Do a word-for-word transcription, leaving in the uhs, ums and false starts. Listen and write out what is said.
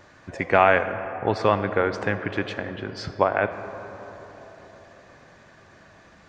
Antigaia also undergoes temperature changes by